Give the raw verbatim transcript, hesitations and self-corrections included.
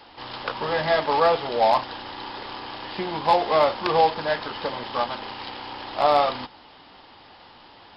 We're going to have a reservoir, two hole, uh, through-hole connectors coming from it. Um,